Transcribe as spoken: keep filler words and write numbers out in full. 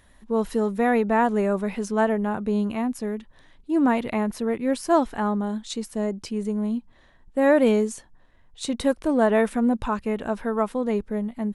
will feel very badly over his letter not being answered. You might answer it yourself, Alma," she said teasingly. "There it is." She took the letter from the pocket of her ruffled apron and